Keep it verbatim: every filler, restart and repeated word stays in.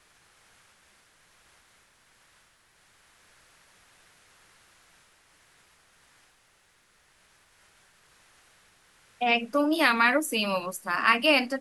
একদমই আমারও সেম অবস্থা। আগে